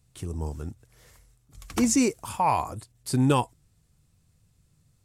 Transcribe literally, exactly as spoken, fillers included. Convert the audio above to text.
moment. Is it hard to not